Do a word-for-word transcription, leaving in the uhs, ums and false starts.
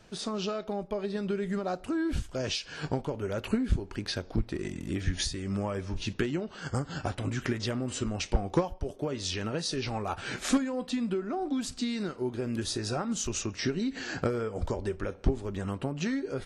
Saint-Jacques en parisienne de légumes à la truffe, fraîche. Encore de la truffe, au prix que ça coûte, et, et vu que c'est moi et vous qui payons, hein, attendu que les diamants ne se mangent pas encore, pourquoi ils se gêneraient ces gens-là? Feuillantine de langoustine aux graines de sésame, sauce au curry, euh, encore des plats de pauvres bien entendu, euh,